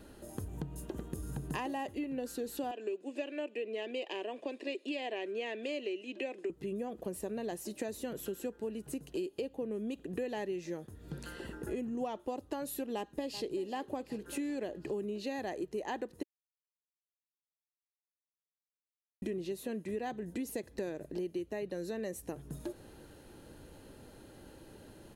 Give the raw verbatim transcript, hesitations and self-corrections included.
À la une ce soir, le gouverneur de Niamey a rencontré hier à Niamey les leaders d'opinion concernant la situation sociopolitique et économique de la région. Une loi portant sur la pêche et l'aquaculture au Niger a été adoptée d'une gestion durable du secteur. Les détails dans un instant.